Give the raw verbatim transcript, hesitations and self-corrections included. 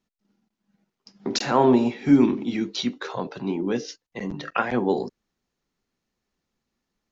Tell me whom you keep company with, and I will